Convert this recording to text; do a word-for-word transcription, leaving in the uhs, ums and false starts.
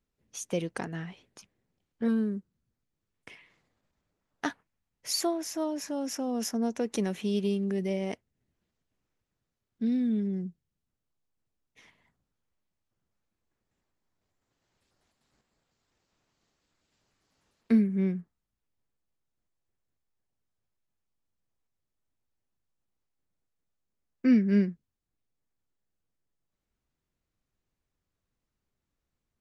してるかな。うん。あ、そうそうそうそう、その時のフィーリングで。うん。うんうん。うんうん。